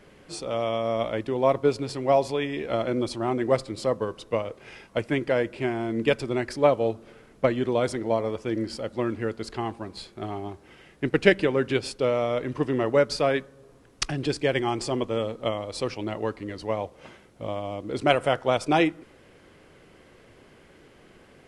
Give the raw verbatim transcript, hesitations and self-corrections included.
Uh, I do a lot of business in Wellesley uh, and the surrounding western suburbs, but I think I can get to the next level by utilizing a lot of the things I've learned here at this conference. Uh, in particular, just uh, improving my website and just getting on some of the uh, social networking as well. Uh, as a matter of fact, last night,